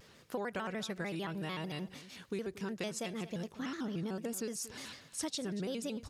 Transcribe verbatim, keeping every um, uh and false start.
four daughters are very young then, and we would come visit, and I'd be like, wow, you know, this is such an amazing